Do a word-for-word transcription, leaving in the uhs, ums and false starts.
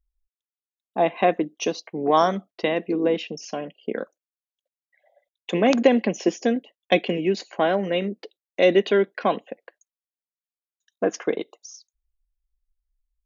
I have just one tabulation sign here. To make them consistent, I can use a file named editor config. Let's create this.